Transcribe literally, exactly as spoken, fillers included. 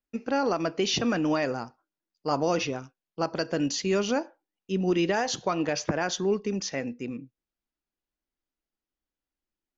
sempre la mateixa Manuela, la boja, la pretensiosa, i moriràs quan gastaràs l'últim cèntim.